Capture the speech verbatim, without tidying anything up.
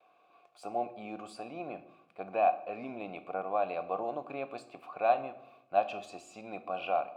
В самом Иерусалиме, когда римляне прорвали оборону крепости, в храме начался сильный пожар,